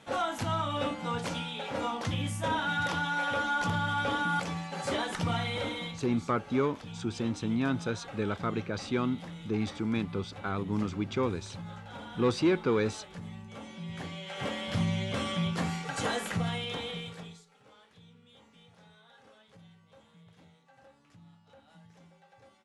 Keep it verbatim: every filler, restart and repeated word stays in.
Se impartió sus enseñanzas de la fabricación de instrumentos a algunos huicholes. Lo cierto es